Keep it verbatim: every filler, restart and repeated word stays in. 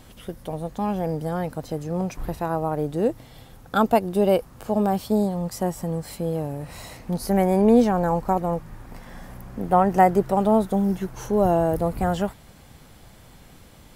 Parce que de temps en temps, j'aime bien et quand il y a du monde, je préfère avoir les deux. Un pack de lait pour ma fille, donc ça, ça nous fait euh, une semaine et demie. J'en ai encore dans, dans la dépendance, donc du coup, euh, dans quinze jours.